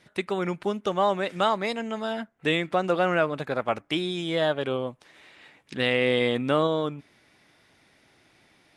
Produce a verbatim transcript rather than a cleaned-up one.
Estoy como en un punto más o, me- más o menos nomás. De vez en cuando gano una contrapartida, pero eh, no.